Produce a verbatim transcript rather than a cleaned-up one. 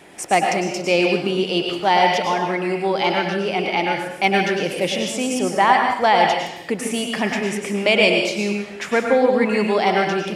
Expecting today would be a pledge on renewable energy and ener energy efficiency. So that pledge could see countries committing to triple renewable energy